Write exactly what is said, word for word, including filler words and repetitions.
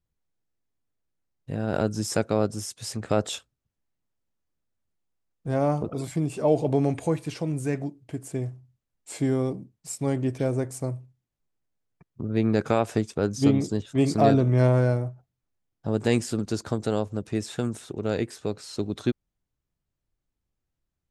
Ja, also ich sag aber, das ist ein bisschen Quatsch. Ja, Oder? also finde ich auch, aber man bräuchte schon einen sehr guten P C für das neue G T A sechser. Wegen der Grafik, weil es sonst Wegen, nicht wegen funktioniert. allem, ja, ja. Aber denkst du, das kommt dann auf einer P S fünf oder Xbox so gut rüber?